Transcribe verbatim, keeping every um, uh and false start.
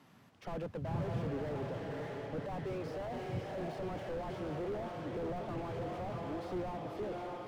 charge up the battery, should be ready to go. With that being said, thank you so much for watching the video. Good luck on watching the truck, and we'll see you out in the field.